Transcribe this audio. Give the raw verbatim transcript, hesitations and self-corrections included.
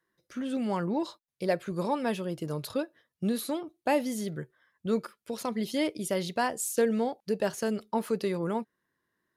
plus ou moins lourds, et la plus grande majorité d'entre eux ne sont pas visibles. Donc, pour simplifier, il ne s'agit pas seulement de personnes en fauteuil roulant.